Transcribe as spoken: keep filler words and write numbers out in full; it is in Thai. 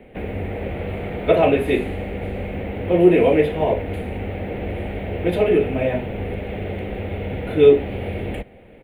ก็ทำเลยสิก็รู้เดี๋ยวว่าไม่ชอบไม่ชอบแล้วอยู่ทำไมอ่ะคือ